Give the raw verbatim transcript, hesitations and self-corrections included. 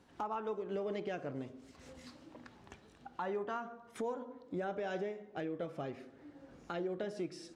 अब आप लोग लोगों ने क्या करना है, आयोटा फोर यहाँ पे आ जाए, आयोटा फाइव, आयोटा सिक्स,